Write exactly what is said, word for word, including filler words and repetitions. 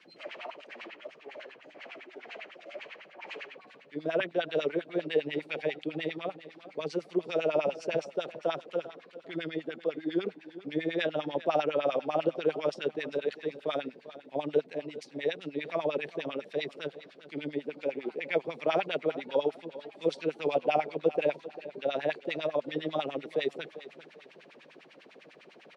Primeira categoria que vendem verreit toen nemen, was het vroeger zestig, tachtig kilometer per uur. Nu, en dan een paar uh, maanden terug was het in de richting van honderd en iets meer. En nu gaan we richting honderdvijftig kilometer per uur. Ik heb gevraagd dat we die bouwvoorschriften wat daken betreft, de hechtingen op minimaal honderdvijftig